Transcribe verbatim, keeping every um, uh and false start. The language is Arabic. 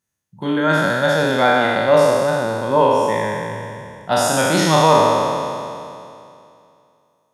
كل مثلًا المثل اللي بعديه خلاص اتمثل خلاص يعني، أصل مفيش مفر.